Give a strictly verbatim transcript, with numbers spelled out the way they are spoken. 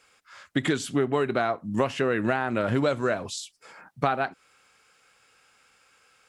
because we're worried about Russia, Iran, or whoever else. Bad actors.